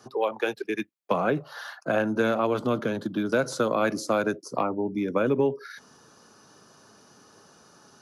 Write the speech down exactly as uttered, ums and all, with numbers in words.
or I'm going to let it by. And uh, I was not going to do that, so I decided I will be available.